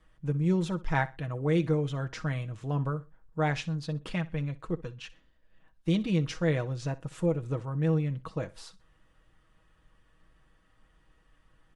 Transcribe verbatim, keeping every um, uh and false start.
The mules are packed, and away goes our train of lumber, rations, and camping equipage. The Indian Trail is at the foot of the Vermilion Cliffs.